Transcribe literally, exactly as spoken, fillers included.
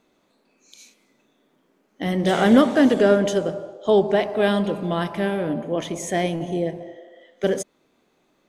And uh, I'm not going to go into the whole background of Micah and what he's saying here, but it's